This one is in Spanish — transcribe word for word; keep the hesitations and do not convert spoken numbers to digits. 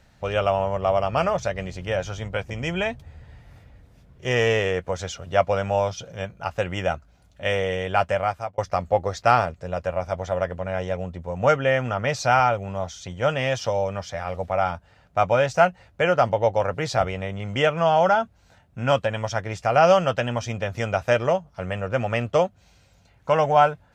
podría lavar, lavar a mano, o sea que ni siquiera eso es imprescindible. Eh, pues eso, ya podemos eh, hacer vida. Eh, la terraza pues tampoco está, en la terraza pues habrá que poner ahí algún tipo de mueble, una mesa, algunos sillones o no sé, algo para, para poder estar, pero tampoco corre prisa. Viene el invierno ahora, no tenemos acristalado, no tenemos intención de hacerlo, al menos de momento, con lo cual